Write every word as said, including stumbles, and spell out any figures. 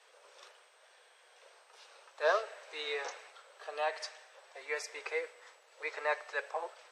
Then we connect the U S B cable. We connect the port